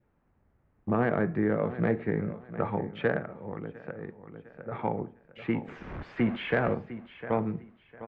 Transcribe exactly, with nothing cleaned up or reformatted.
My idea of making the whole chair, or let's say the whole sheet seat shell from